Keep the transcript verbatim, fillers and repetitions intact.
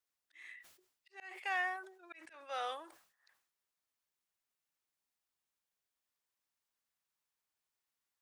Chocada, muito bom.